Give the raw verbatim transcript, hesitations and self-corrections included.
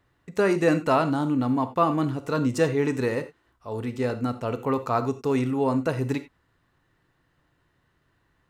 ಶೀತ ಇದೆ ಅಂತ ನಾನು ನಮ್ ಅಪ್ಪ ಅಮ್ಮನ್ ಹತ್ರ ನಿಜ ಹೇಳಿದ್ರೆ ಅವ್ರಿಗೆ ಅದ್ನ ತಡ್ಕೊಳಕ್ಕಾಗತ್ತೋ ಇಲ್ವೋ ಅಂತ ಹೆದ್ರಿಕೆ.